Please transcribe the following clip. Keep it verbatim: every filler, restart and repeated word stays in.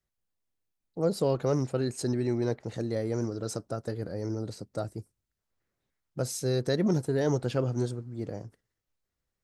بس هو كمان فرق السن بيني وبينك مخلي ايام المدرسه بتاعتي غير ايام المدرسه بتاعتي. بس تقريبا هتلاقيها متشابهه بنسبه كبيره يعني.